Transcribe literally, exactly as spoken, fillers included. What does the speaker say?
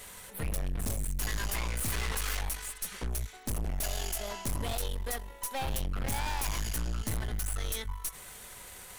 Baby, baby, baby.